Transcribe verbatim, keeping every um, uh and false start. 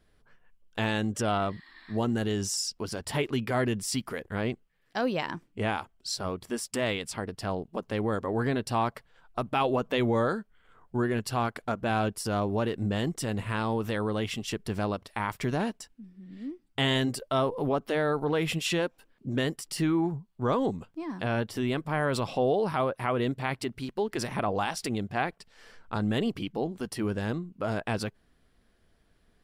and uh, one that is was a tightly guarded secret, right? Oh, yeah. Yeah. So to this day, it's hard to tell what they were, but we're going to talk about what they were. We're going to talk about uh, what it meant and how their relationship developed after that, mm-hmm. and uh, what their relationship meant to Rome, yeah. uh, to the empire as a whole, how it, how it impacted people, because it had a lasting impact on many people, the two of them, uh, as a